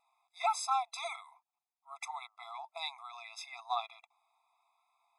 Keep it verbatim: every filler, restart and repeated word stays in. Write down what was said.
"Yes, I do," retorted Beryl angrily as he alighted.